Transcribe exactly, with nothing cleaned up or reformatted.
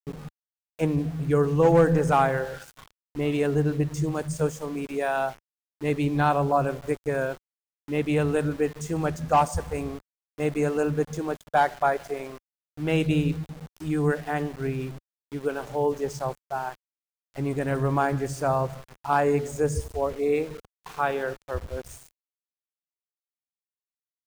in your lower desires, maybe a little bit too much social media, maybe not a lot of dhikr, maybe a little bit too much gossiping, maybe a little bit too much backbiting, maybe you were angry, you're going to hold yourself back and you're going to remind yourself, I exist for a higher purpose.